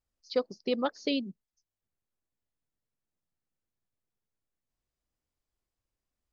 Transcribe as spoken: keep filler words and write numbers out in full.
chưa được tiêm vaccine.